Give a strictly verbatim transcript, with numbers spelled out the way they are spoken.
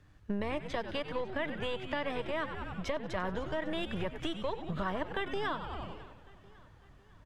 मैं चकित होकर देखता रह गया जब जादूगर ने एक व्यक्ति को गायब कर दिया।